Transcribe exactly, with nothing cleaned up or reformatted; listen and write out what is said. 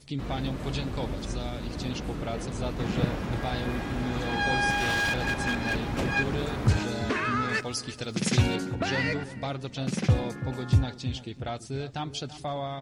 Wszystkim paniom podziękować za ich ciężką pracę, za to, że dbają i pilnują polskiej tradycyjnej kultury, że pilnują polskich tradycyjnych obrzędów. Bardzo często po godzinach ciężkiej pracy tam przetrwała